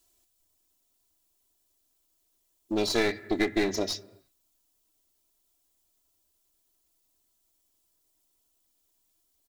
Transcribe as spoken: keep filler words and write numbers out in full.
No sé, ¿tú qué piensas?